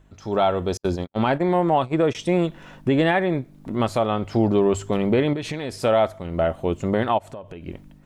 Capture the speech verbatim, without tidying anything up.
توره رو بسازین. اومدین ما ماهی داشتین دیگه، نرین مثلا تور درست کنین، برین بشین استراحت کنین برای خودتون، برین آفتاب بگیرین.